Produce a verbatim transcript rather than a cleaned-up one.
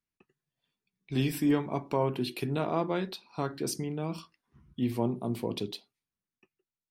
Lithiumabbau durch Kinderarbeit? Hakt Jasmin nach. Yvonne antwortet.